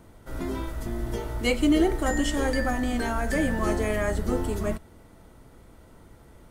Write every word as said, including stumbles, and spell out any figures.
দেখে নিলেন কত সহজে বানিয়ে নেওয়া যায় এই মজার রাজভোগ কিংবা